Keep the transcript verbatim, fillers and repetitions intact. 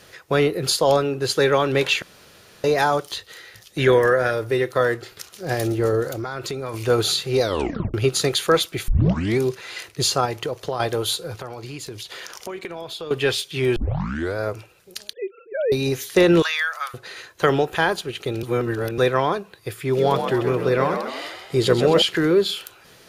when installing this later on, make sure you lay out your uh, video card and your uh, mounting of those here heat sinks first before you decide to apply those uh, thermal adhesives. Or you can also just use uh, a thin layer of thermal pads, which you can remove later on if you, you want, want to remove later on. on. These are more screws.